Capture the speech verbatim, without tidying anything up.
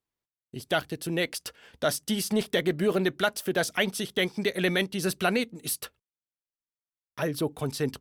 Ich dachte zunächst, dass dies nicht der gebührende Platz für das einzig denkende Element dieses Planeten ist. Also konzentriere